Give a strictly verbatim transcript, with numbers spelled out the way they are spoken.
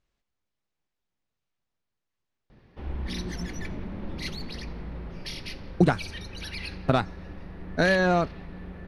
Úi da. Thật à? Ê,